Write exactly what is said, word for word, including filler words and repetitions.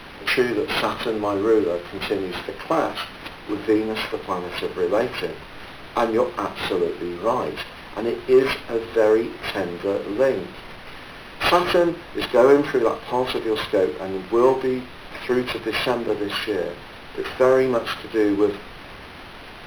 True that Saturn, my ruler, continues to clash with Venus, the planet of relating. And you're absolutely right. And it is a very tender link. Saturn is going through that part of your scope and will be through to December this year. It's very much to do with